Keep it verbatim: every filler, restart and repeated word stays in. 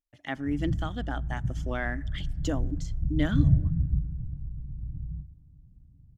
I've ever even thought about that before. I don't know.